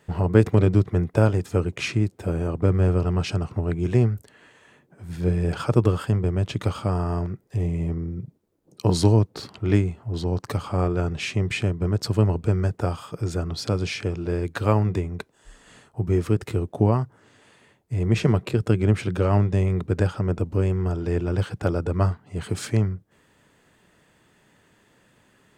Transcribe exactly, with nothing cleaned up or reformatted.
הרבה התמודדות מנטלית ורגשית, הרבה מעבר למה שאנחנו רגילים, ואחת הדרכים באמת שככה עוזרות לי, עוזרות ככה לאנשים שבאמת סוברים הרבה מתח, זה הנושא הזה של גראונדינג, או בעברית קרקוע. מי שמכיר תרגילים של גראונדינג, בדרך כלל מדברים על ללכת על אדמה, יחפים.